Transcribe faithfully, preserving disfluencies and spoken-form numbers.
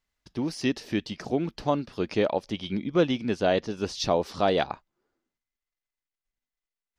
Dusit führt die Krung Thon Brücke auf die gegenüberliegende Seite des Chao Phraya.